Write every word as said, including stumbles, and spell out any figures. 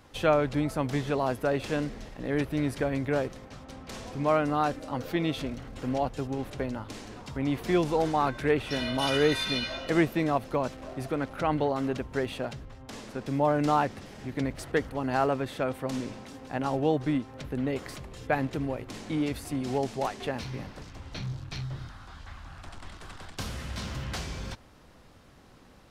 Show, doing some visualization, and everything is going great. Tomorrow night I'm finishing the Martha Wolf Penner. When he feels all my aggression, my wrestling, everything I've got, he's going to crumble under the pressure. So tomorrow night you can expect one hell of a show from me, and I will be the next Bantamweight E F C Worldwide Champion.